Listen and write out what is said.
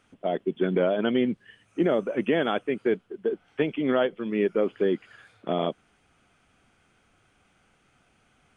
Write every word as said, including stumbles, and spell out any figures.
PAC agenda. And, I mean, you know, again, I think that, that thinking right for me, it does take uh,